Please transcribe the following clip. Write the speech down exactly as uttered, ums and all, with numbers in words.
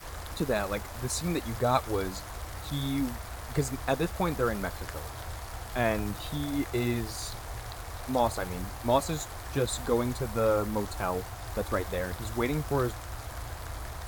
To that, like, the scene that you got was he, because at this point they're in Mexico, and he is, Moss, I mean, Moss is just going to the motel that's right there. He's waiting for his